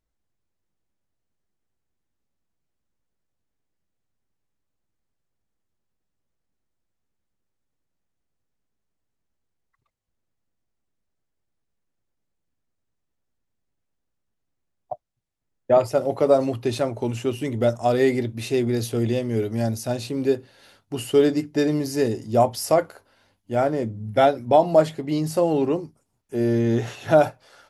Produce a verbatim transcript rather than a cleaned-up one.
Ya sen o kadar muhteşem konuşuyorsun ki ben araya girip bir şey bile söyleyemiyorum. Yani sen şimdi bu söylediklerimizi yapsak yani ben bambaşka bir insan olurum. Ee, ya